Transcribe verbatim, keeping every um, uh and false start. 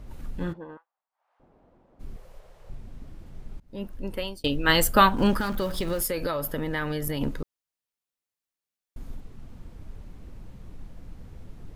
Uhum. En- Entendi. Mas qual um cantor que você gosta? Me dá um exemplo.